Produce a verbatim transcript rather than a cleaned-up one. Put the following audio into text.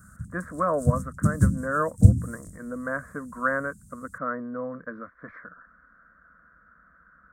This well was a kind of narrow opening in the massive granite of the kind known as a fissure.